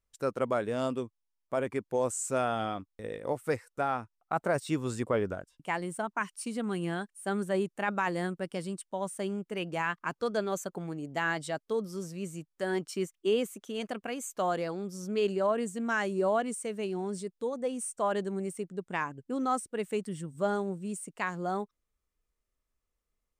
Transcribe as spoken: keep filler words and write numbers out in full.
está trabalhando para que possa é, ofertar atrativos de qualidade. Carlinhos, a partir de amanhã, estamos aí trabalhando para que a gente possa entregar a toda a nossa comunidade, a todos os visitantes, esse que entra para a história, um dos melhores e maiores réveillons de toda a história do município do Prado. E o nosso prefeito Gilvão, o vice Carlão,